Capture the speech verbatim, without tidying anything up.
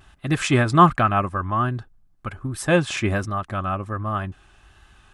And if she has not gone out of her mind, but who says she has not gone out of her mind?